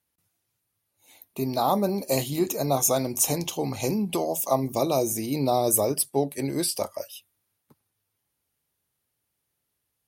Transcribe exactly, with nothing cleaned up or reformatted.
Den Namen erhielt er nach seinem Zentrum Hendorf am Wallersee nahe Salzburg in Österreich.